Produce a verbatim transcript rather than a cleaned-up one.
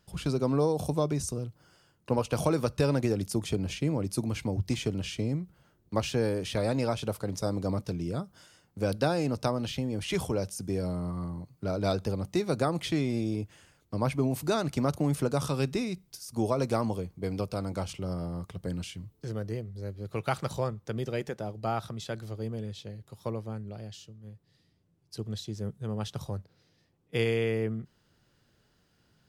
שזה גם לא חובה בישראל. כלומר, שאתה יכול לוותר נגיד על ייצוג של נשים, או על ייצוג משמעותי של נשים, מה ש... שהיה נראה שדווקא נמצא במגמת עלייה, ועדיין אותם אנשים ימשיכו להצביע לאלטרנטיבה, גם כשהיא ממש במופגן, כמעט כמו מפלגה חרדית, סגורה לגמרי בעמדות ההנהגה שלה כלפי נשים. זה מדהים, זה כל כך נכון. תמיד ראית את הארבעה, חמישה גברים האלה, שכחול לבן לא היה שום ייצוג נשי, זה, זה ממש נכון.